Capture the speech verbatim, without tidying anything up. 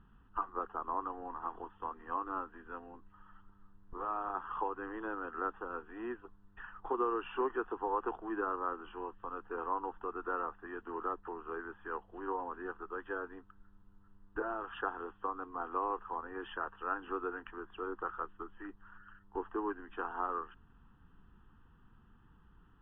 هموطنانمون، هم استانیان عزیزمون و خادمین ملت عزیز، خدا رو شکر اتفاقات خوبی در ورزش استان تهران افتاده. در هفته دولت پروژه‌های بسیار خوبی رو آماده افتتاح کردیم. در شهرستان ملارد خانه شطرنج رو داریم که به صورت تخصصی گفته بودیم که هر